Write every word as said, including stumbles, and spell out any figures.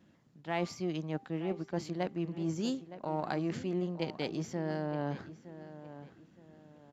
drives you in your career because you like being busy, or are you feeling that there is a